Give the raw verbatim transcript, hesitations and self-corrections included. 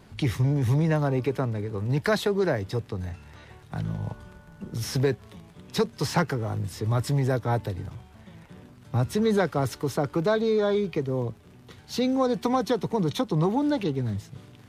踏み、踏みながら行けたんだけど、にかしょぐらいちょっとねあの滑っちょっと坂があるんですよ、松見坂あたりの。松見坂あそこさ下りがいいけど信号で止まっちゃうと今度ちょっと登んなきゃいけないんです。